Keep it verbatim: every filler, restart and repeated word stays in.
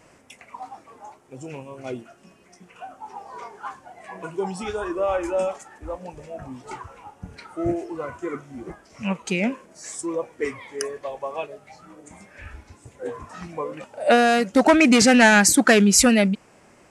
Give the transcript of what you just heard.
nazonganga ngai en tout cas musique eza eza eza eza monde mo boye po oza cœur dur ok so la pete barbara na euh tokomi déjà na suka émission na